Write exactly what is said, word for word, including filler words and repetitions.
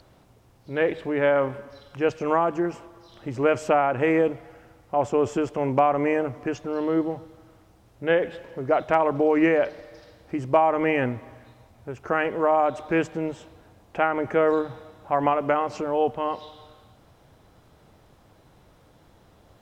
Next, we have Justin Rogers. He's left side head, also assists on the bottom end, piston removal. Next, we've got Tyler Boyette. He's bottom end. There's crank, rods, pistons, timing cover, harmonic balancer, and oil pump.